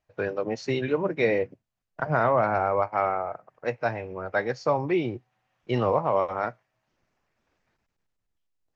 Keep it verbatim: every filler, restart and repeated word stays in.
estoy en domicilio porque, ajá, vas a, vas a- estás en un ataque zombie y, y no vas a bajar.